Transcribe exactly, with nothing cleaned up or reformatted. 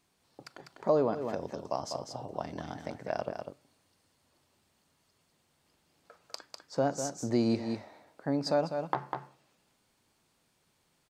Probably won't fill the glass up the whole way now I think about it. So that's the creaming soda.